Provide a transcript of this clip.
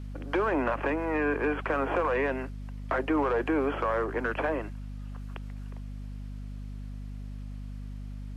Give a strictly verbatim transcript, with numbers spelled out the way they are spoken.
Doing nothing is kind of silly, and I do what I do, so I entertain.